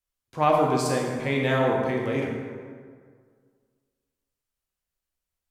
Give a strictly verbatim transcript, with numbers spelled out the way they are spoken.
Proverb is saying pay now or pay later.